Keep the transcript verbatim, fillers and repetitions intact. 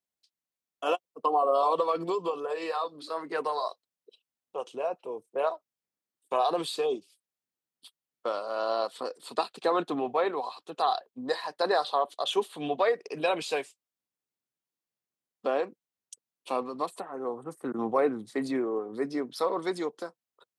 لا طبعا، انا أنا مجنون ولا ايه يا عم؟ مش هعمل كده طبعا. فطلعت وبتاع، فانا مش شايف. ف- ففتحت كاميرا الموبايل وحطيتها على الناحيه التانيه عشان أعرف اشوف في الموبايل اللي انا مش شايفه. فاهم؟ فبفتح بشوف في الموبايل فيديو فيديو بصور فيديو وبتاع.